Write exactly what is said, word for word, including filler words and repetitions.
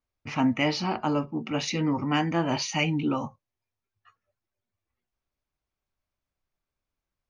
infantesa a la població normanda de Saint-Lô.